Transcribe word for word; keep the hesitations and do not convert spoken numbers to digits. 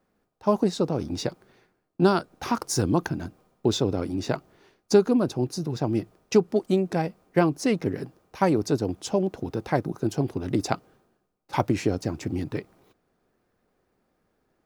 他会受到影响。那他怎么可能不受到影响？这根本从制度上面就不应该让这个人他有这种冲突的态度跟冲突的立场，他必须要这样去面对。